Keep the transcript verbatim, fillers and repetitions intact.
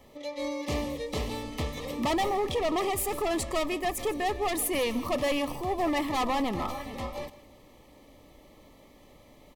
منم او که به ما حس کنجکاوی داد که بپرسیم. خدای خوب و مهربان ما.